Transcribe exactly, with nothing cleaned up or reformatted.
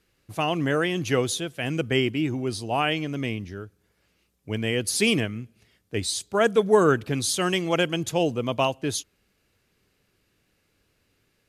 found Mary and Joseph and the baby who was lying in the manger. When they had seen him, they spread the word concerning what had been told them about this.